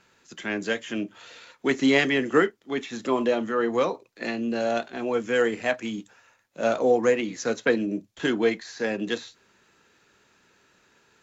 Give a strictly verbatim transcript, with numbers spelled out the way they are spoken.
the transaction with the Ambien Group, which has gone down very well, and uh, and we're very happy uh, already. So it's been two weeks and just